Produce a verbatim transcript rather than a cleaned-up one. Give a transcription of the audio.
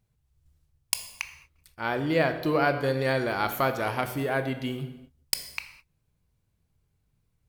Alia to adelia le afadza hafi aɖiɖi.